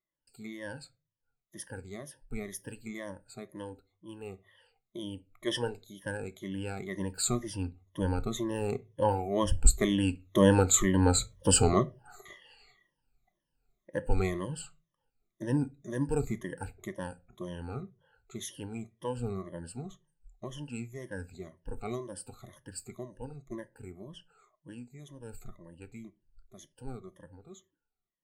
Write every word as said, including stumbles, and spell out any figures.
κοιλιάς, της καρδιάς, που η αριστερή κοιλιά, side note, είναι η πιο σημαντική κοιλιά για την εξώθηση του αίματος. Είναι ο αγωγός που στέλνει το αίμα της ουλή μας στο σώμα. Επομένως, δεν, δεν προωθείται αρκετά το αίμα και ισχυμεί τόσο ο οργανισμός όσο και η ίδια η καρδιά, προκαλώντας το χαρακτηριστικό πόνο που είναι ακριβώς ο ίδιος με το εύφραγμα. Γιατί τα συμπτώματα του εύφραγματος